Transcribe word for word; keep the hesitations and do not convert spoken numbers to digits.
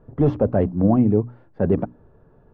Plus, peut-être moins, là. Ça dépend.